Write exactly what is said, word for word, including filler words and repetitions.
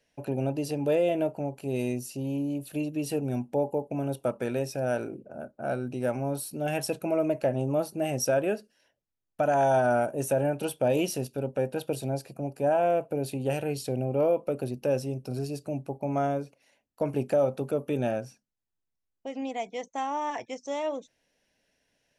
Porque algunos dicen, bueno, como que sí, Frisbee se unió un poco como en los papeles al, a- al, digamos, no ejercer como los mecanismos necesarios para estar en otros países, pero hay otras personas que como que, ah, pero sí ya se registró en Europa y cositas así, entonces sí es como un poco más complicado. ¿Tú qué opinas? Pues mira, yo estaba, yo estuve